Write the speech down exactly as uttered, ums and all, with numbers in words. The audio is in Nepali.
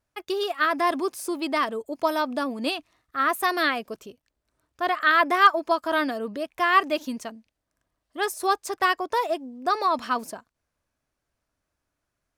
केही आधारभूत सुविधाहरू उपलब्ध हुने आशामा आएको थिएँ, तर आधा उपकरणहरू बेकार देखिन्छन्, र स्वच्छताको त एकदम अभाव छ।